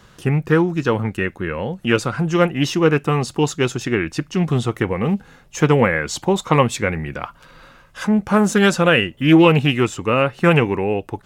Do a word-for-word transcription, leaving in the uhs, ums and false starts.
김태우 기자와 함께했고요. 이어서 한 주간 이슈가 됐던 스포츠계 소식을 집중 분석해보는 최동호의 스포츠 칼럼 시간입니다. 한판승의 사나이 이원희 교수가 현역으로 복귀